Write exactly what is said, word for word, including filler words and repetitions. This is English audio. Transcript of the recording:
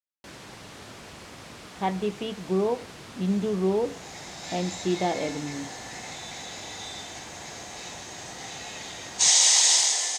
Scientific Grove, Hindoo Road, and Cedar Avenue.